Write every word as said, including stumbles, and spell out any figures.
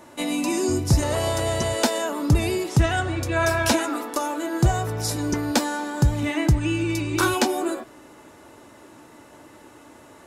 You tell me, tell me, girl, can we fall in love tonight? Can we? I wanna